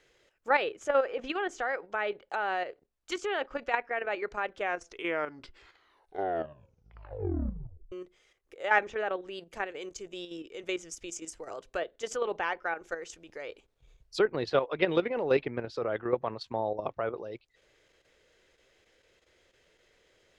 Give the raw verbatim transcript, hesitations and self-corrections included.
Right. So if you want to start by uh, just doing a quick background about your podcast, and um, I'm sure that'll lead kind of into the invasive species world, but just a little background first would be great. Certainly. So again, living on a lake in Minnesota, I grew up on a small uh, private lake.